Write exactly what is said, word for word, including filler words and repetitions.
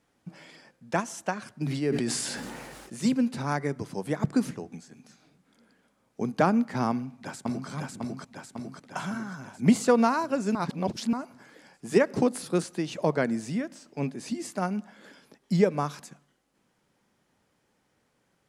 Das dachten wir bis sieben Tage, bevor wir abgeflogen sind. Und dann kam das Programm. Das Programm, das Programm, das ah, Missionare sind noch sehr kurzfristig organisiert und es hieß dann, ihr macht